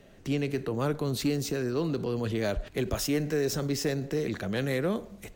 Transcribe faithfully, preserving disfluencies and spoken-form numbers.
tiene que tomar conciencia de dónde podemos llegar. El paciente de San Vicente, el camionero,